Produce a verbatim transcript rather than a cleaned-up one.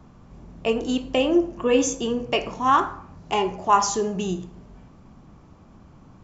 Eng Yee Peng Grace Yin Peck Ha and Kwa Soon Bee